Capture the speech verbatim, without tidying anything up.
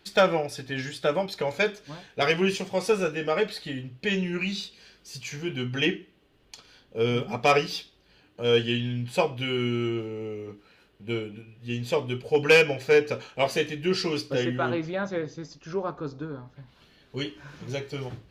Juste avant, c'était juste avant, parce qu'en fait, ouais. la Révolution française a démarré puisqu'il y a eu une pénurie, si tu veux, de blé euh, à Paris. Euh, il y a une sorte de... De, de, il y a une sorte de problème en fait. Alors ça a été deux choses. Bah, c'est eu... parisien, c'est toujours à cause d'eux en fait. Oui, exactement.